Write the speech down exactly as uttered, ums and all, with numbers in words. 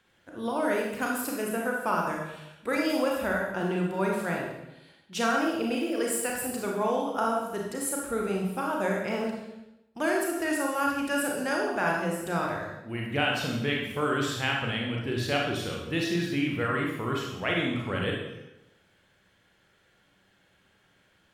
Lori comes to visit her father, bringing with her a new boyfriend. Johnny immediately steps into the role of the disapproving father and learns that there's a lot he doesn't know about his daughter. We've got some big firsts happening with this episode. This is the very first writing credit